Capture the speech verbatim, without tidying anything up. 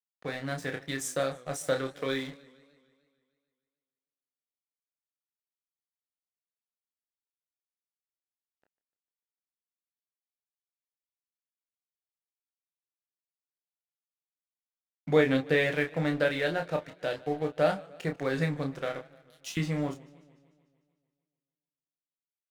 Pueden hacer fiesta hasta el otro día. Bueno, te recomendaría la capital, Bogotá, que puedes encontrar muchísimos